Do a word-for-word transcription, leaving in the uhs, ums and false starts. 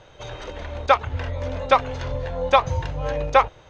Duck, duck, duck, duck.